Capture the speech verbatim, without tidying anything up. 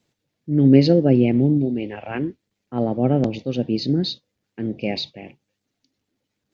Només el veiem un moment errant a la vora dels dos abismes en què es perd.